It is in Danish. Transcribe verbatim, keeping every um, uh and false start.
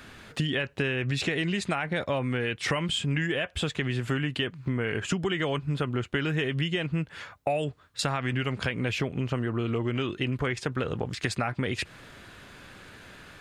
Fordi at øh, vi skal endelig snakke om øh, Trumps nye app, så skal vi selvfølgelig igennem øh, Superliga-runden, som blev spillet her i weekenden, og så har vi nyt omkring Nationen, som jo er blevet lukket ned inde på Ekstrabladet, hvor vi skal snakke med eksperter